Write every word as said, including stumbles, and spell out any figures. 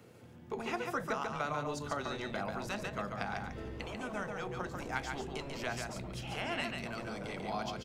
But we haven't forgotten about all those cards in your Battle for Zendikar pack. And even though there are no cards of the actual ingest mechanic in Other Gatewatch,